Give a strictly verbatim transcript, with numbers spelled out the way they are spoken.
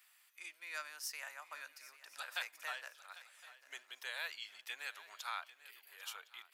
ydmyger ved at se, at jeg har jo inte gjort det perfekt heller. Men, men der er i, i den her dokumentar altså et,